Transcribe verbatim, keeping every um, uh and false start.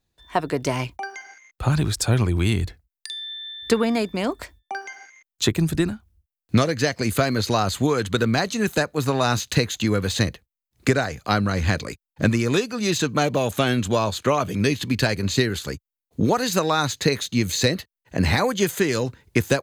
Have a good day. Party was totally weird. Do we need milk? Chicken for dinner? Not exactly famous last words, but imagine if that was the last text you ever sent. G'day, I'm Ray Hadley, and the illegal use of mobile phones whilst driving needs to be taken seriously. What is the last text you've sent, and how would you feel if that